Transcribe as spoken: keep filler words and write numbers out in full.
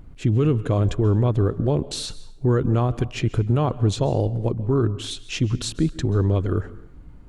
She would have gone to her mother at once, were it not that she could not resolve what words she would speak to her mother.